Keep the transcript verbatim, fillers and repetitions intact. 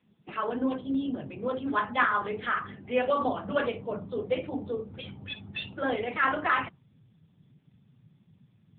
นะคะว่านวดที่นี่เหมือนเป็นนวดที่วัดดาวเลยค่ะเรียกว่าหมอนวดเด็กกดจุดได้ถูกจุดเลยนะคะลูกค้า